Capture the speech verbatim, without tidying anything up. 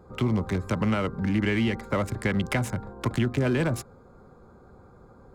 turno que estaba en una librería que estaba cerca de mi casa, porque yo quería leer.